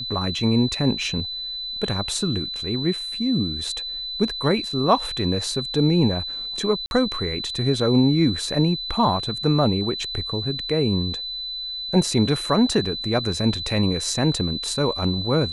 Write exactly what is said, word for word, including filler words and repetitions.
obliging intention, but absolutely refused, with great loftiness of demeanour, to appropriate to his own use any part of the money which Pickle had gained, and seemed affronted at the other's entertaining a sentiment so unworthy